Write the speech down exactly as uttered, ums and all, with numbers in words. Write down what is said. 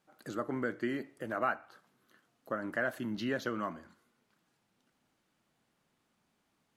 Es va convertir en abat quan encara fingia ser un home.